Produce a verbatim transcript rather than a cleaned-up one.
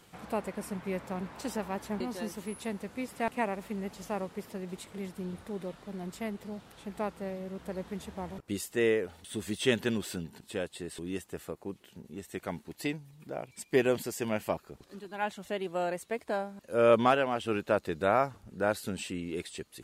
Cu toate că sunt pieton. Ce să facem? Nu sunt suficiente piste. Chiar ar fi necesară o pistă de bicicliști din Tudor până în centru și în toate rutele principale. Piste suficiente nu sunt. Ceea ce este făcut este cam puțin, dar sperăm să se mai facă. În general, șoferii vă respectă? Marea majoritate, da, dar sunt și excepții.